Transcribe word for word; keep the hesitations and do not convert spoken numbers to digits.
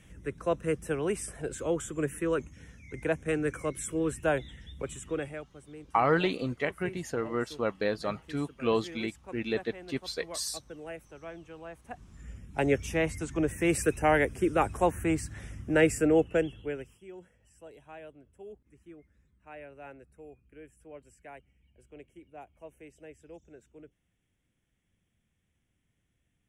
the club head to release. It's also going to feel like the grip end of the club slows down, which is going to help us maintain. Early Integrity servers were based on two closely related chipsets. Up and left around your left hip, and your chest is going to face the target. Keep that club face nice and open, where the heel is slightly higher than the toe. The heel higher than the toe, grooves towards the sky. It's going to keep that club face nice and open. It's going to